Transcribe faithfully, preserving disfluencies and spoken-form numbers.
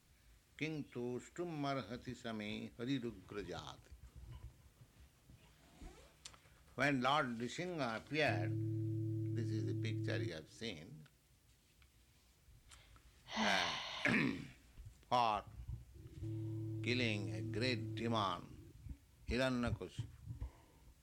किंतु stummarhati same harirugrajat. When Lord Nrsimha appeared, this is the picture you have seen, for killing a great demon, Hiranyakashipu.